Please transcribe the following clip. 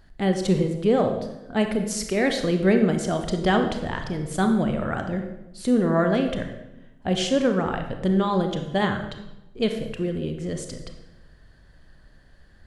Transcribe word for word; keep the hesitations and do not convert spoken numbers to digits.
As to his guilt, I could scarcely bring myself to doubt that, in some way or other, sooner or later, I should arrive at the knowledge of that, if it really existed.